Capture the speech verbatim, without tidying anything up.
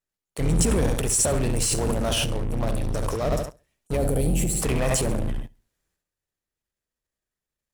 Комментируя представленный сегодня нашему вниманию доклад, я ограничусь тремя темами.